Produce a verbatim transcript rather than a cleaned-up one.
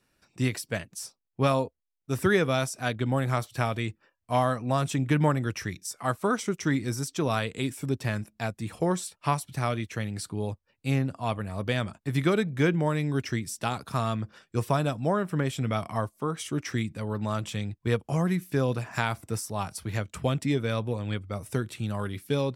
the expense. Well, the three of us at Good Morning Hospitality are launching Good Morning Retreats. Our first retreat is this July eighth through the tenth at the Horst Hospitality Training School in Auburn, Alabama. If you go to good morning retreats dot com, you'll find out more information about our first retreat that we're launching. We have already filled half the slots. We have twenty available and we have about thirteen already filled.